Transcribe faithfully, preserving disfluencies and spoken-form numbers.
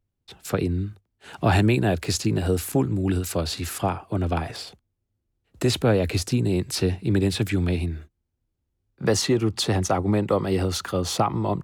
forinden, og han mener, at Kirstine havde fuld mulighed for at sige fra undervejs. Det spørger jeg Kirstine ind til i mit interview med hende. Hvad siger du til hans argument om, at jeg havde skrevet sammen om